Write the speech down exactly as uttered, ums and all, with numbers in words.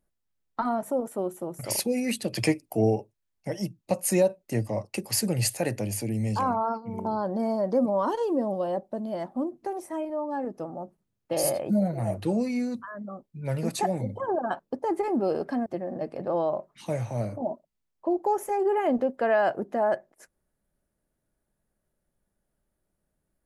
ああ、そうそうそうなんかそう。そういう人って結構、なんか一発屋っていうか、結構すぐに廃れたりするイメージあるんですけど、ああね、でも、あいみょんはやっぱね、本当に才能があると思っていて、そうなんや。どういう、あの、何が違歌、歌うんだ。は、歌全部奏でるんだけど、はいはい。もう、高校生ぐらいの時から歌